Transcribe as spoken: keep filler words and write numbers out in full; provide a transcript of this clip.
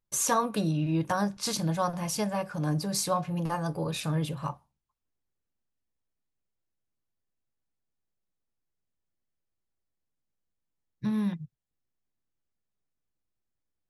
相比于当之前的状态，现在可能就希望平平淡淡的过个生日就好。嗯